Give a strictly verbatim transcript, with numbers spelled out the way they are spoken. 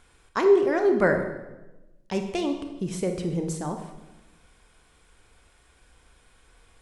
I'm the early bird, I think, he said to himself.